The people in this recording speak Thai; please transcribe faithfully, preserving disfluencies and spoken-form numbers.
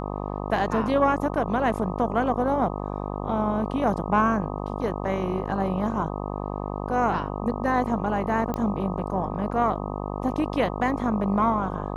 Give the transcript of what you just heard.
แต่อาจจะเรียกว่าถ้าเกิดเมื่อไหร่ฝนตกแล้วเราก็ต้องแบบเอ่อขี้ออกจากบ้านขี้เกียจไปอะไรอย่างเงี้ยค่ะก็นึกได้ทำอะไรได้ก็ทำเองไปก่อนไม่ก็ถ้าขี้เกียจแป้งทำเป็นหม้อค่ะ